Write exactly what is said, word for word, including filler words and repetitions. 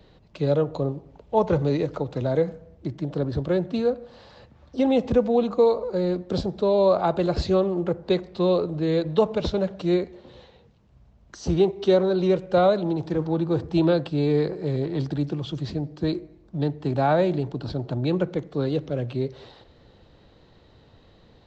quedaron con otras medidas cautelares distintas a la prisión preventiva, y el Ministerio Público eh, presentó apelación respecto de dos personas que, si bien quedaron en libertad, el Ministerio Público estima que eh, el delito es lo suficientemente grave y la imputación también respecto de ellas para que